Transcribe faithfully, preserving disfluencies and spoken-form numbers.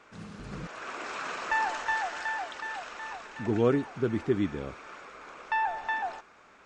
Govori da bih te video.